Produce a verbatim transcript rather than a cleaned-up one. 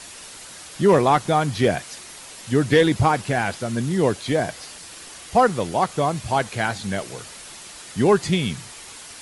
You are Locked On Jets, your daily podcast on the New York Jets, part of the Locked On Podcast Network, your team